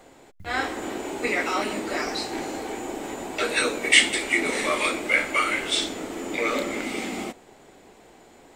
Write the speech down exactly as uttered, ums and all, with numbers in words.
We are all you got. What the hell makes you think you know about vampires? Well,